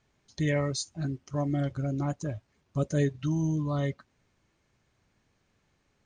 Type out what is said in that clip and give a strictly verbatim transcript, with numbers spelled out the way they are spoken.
pears and pomegranate, but I do like